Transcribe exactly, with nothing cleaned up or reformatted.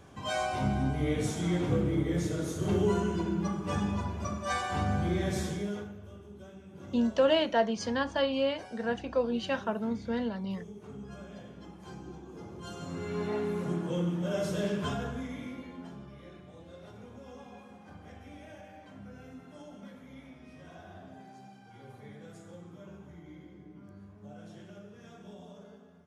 Pintore eta diseinatzaile grafiko gisa jardun zuen lanean.